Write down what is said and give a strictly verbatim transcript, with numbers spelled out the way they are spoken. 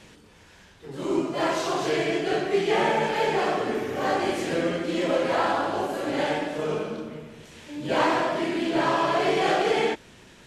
Tout a changé depuis hier et la rue a des yeux qui regardent aux fenêtres. Il y a du lilas et il y a des...